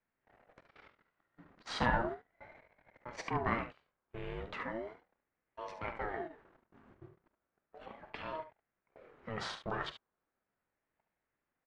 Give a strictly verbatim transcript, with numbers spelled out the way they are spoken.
So, let's go back and turn these back on. Okay. And splash.